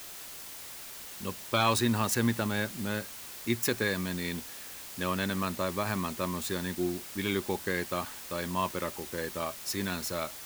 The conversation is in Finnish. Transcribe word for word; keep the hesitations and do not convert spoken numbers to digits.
No pääosinhan se, mitä me, me itse teemme, niin ne on enemmän tai vähemmän tämmöisiä niin kuin viljelykokeita tai maaperäkokeita sinänsä